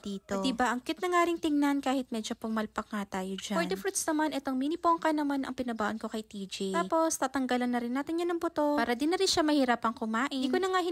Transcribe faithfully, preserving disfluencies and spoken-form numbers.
dito. At diba, ang cute na nga ring tingnan kahit medyo pumalpak nga tayo dyan. For the fruits naman, itong mini pongka naman ang pinabaon ko kay T J. Tapos, tatanggalan na rin natin yan ng buto para di na rin siya mahirapang kumain. Hindi ko na nga